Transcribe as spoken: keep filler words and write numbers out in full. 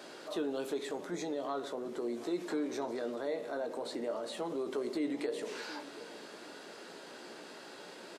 Une réflexion plus générale sur l'autorité que j'en viendrai à la considération de l'autorité éducation.